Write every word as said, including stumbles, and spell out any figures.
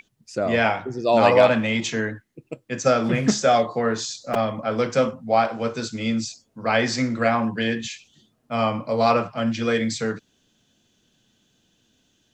So yeah, this is all not I got. A lot of nature. It's a link style course. Um, I looked up what, what this means. Rising ground ridge, um, a lot of undulating surface.